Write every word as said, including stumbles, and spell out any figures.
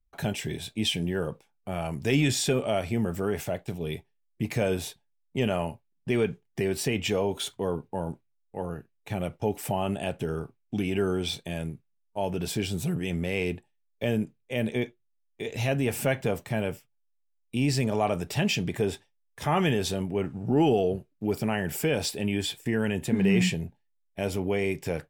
countries, Eastern Europe, um, they use so, uh, humor very effectively because, you know, they would they would say jokes or or or kind of poke fun at their leaders and all the decisions that are being made. And and it, it had the effect of kind of easing a lot of the tension because communism would rule with an iron fist and use fear and intimidation mm-hmm. as a way to